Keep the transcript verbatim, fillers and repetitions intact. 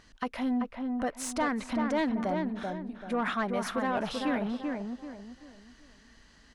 I can, I can but stand, but stand condemned, condemned then, then, Your Highness, Your without, Highness, a without a hearing. hearing.